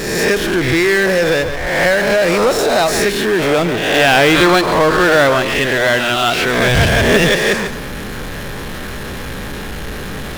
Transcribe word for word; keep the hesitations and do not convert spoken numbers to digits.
hipster beard, has a haircut. He looks about six years younger. Yeah, I either went corporate or I went kindergarten. I'm not sure which.